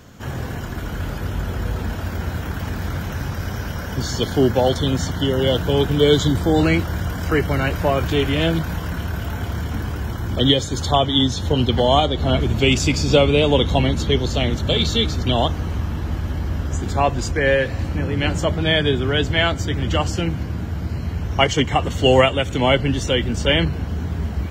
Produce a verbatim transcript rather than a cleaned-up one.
This is a full bolt-in Superior coil conversion, four link, three point eight five G B M. And yes, this tub is from Dubai. They come out with V sixes over there. A lot of comments, people saying it's V six. It's not. It's the tub, the spare nearly mounts up in there. There's the res mounts, so you can adjust them. I actually cut the floor out, left them open just so you can see them.